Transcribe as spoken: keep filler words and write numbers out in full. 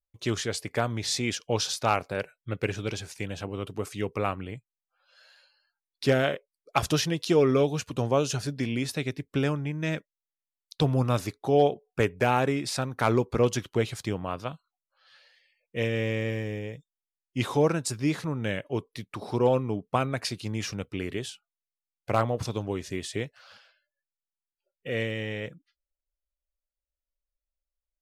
και ουσιαστικά μισείς ως starter με περισσότερες ευθύνες από τότε που έφυγε ο Plumlee. Και αυτός είναι και ο λόγος που τον βάζω σε αυτή τη λίστα, γιατί πλέον είναι το μοναδικό πεντάρι σαν καλό project που έχει αυτή η ομάδα. Ε, οι Hornets δείχνουν ότι του χρόνου πάνε να ξεκινήσουν πλήρης, πράγμα που θα τον βοηθήσει. Ε,